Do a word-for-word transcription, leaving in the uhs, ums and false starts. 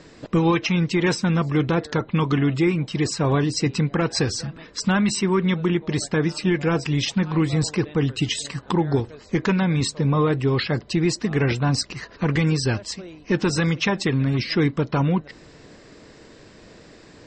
Было очень интересно наблюдать, как много людей интересовались этим процессом. С нами сегодня были представители различных грузинских политических кругов, экономисты, молодежь, активисты гражданских организаций. Это замечательно еще и потому,